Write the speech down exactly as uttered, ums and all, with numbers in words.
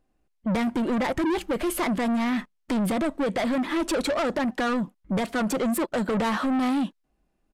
Đang tìm ưu đãi tốt nhất về khách sạn và nhà. Tìm giá độc quyền tại hơn hai triệu chỗ ở toàn cầu. Đặt phòng trên ứng dụng Agoda hôm nay.